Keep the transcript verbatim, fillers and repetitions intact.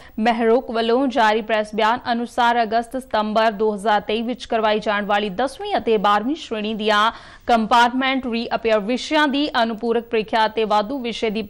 ਮਹਿਰੋਕ ਵੱਲੋਂ ਜਾਰੀ ਪ੍ਰੈਸ ਬਿਆਨ ਅਨੁਸਾਰ ਅਗਸਤ ਸਤੰਬਰ दो हज़ार तेईस ਵਿੱਚ ਕਰਵਾਈ ਜਾਣ ਵਾਲੀ ਦਸਵੀਂ ਅਤੇ ਬਾਰ੍ਹਵੀਂ ਸ਼੍ਰੇਣੀ ਦੀਆਂ ਕੰਪਾਰਟਮੈਂਟ ਰੀਅਪੇਅਰ ਵਿਸ਼ਿਆਂ ਦੀ ਅਨੁਪੂਰਕ ਪ੍ਰੀਖਿਆ ਅਤੇ ਵਾਧੂ ਵਿਸ਼ੇ ਦੀ